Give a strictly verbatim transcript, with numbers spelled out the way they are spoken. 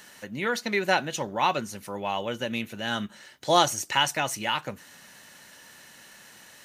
But New York's going to be without Mitchell Robinson for a while. What does that mean for them? Plus, is Pascal Siakam